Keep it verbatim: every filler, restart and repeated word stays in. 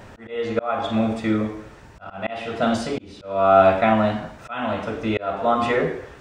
Three days ago, I just moved to uh, Nashville, Tennessee. So I uh, finally, finally took the uh, plunge here.